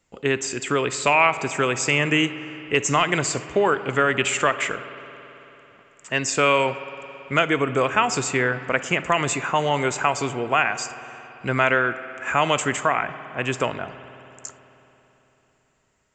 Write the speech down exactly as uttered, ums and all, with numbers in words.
It's, it's really soft, it's really sandy. It's not going to support a very good structure. And so you might be able to build houses here, but I can't promise you how long those houses will last, no matter how much we try. I just don't know.